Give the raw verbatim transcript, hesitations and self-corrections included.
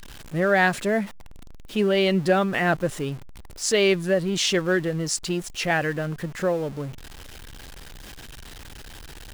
Thereafter, he lay in dumb apathy, save that he shivered and his teeth chattered uncontrollably.